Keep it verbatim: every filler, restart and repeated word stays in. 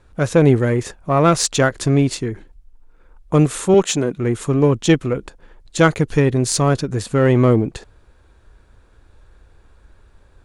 At any rate, I'll ask Jack to meet you." Unfortunately for Lord Giblet, Jack appeared in sight at this very moment.